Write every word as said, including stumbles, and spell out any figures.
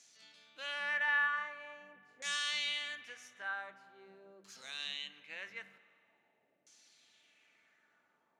But I ain't trying to start you crying 'cause you th-